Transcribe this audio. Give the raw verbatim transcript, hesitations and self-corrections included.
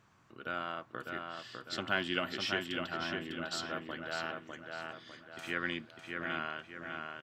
It up, or if you, sometimes you don't hit shift you don't hit shift you mess it up like that. If you ever need, if you ever uh,